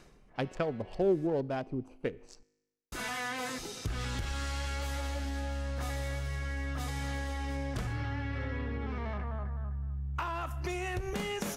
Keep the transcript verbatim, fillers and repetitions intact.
I tell the whole world that to its face.